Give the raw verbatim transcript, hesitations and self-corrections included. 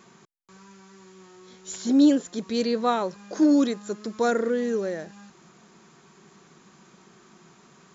Семинский перевал, курица тупорылая.